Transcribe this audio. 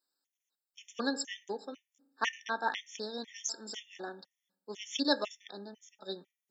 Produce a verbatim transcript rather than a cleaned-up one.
Wir wohnen zwar doof, haben aber ein Ferienhaus im Sauerland, wo wir viele Wochenenden verbringen.